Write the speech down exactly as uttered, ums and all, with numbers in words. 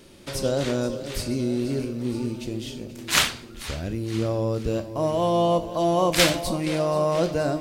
طرب تیر میکشه، فریاد آب آب تو یادم